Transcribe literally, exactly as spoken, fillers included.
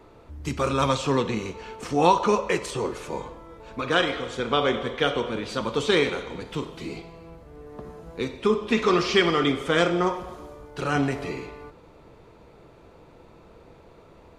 Ti parlava solo di fuoco e zolfo. Magari conservava il peccato per il sabato sera, come tutti. E tutti conoscevano l'inferno, tranne te.